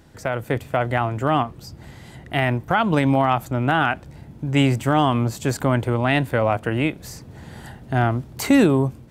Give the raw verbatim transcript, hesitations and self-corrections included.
out of fifty-five gallon drums. And probably more often than not, these drums just go into a landfill after use. Um, two,